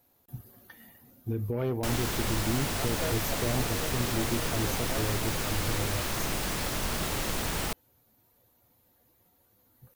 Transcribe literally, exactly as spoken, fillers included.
The boy wanted to believe that his friend had simply become separated from the rest.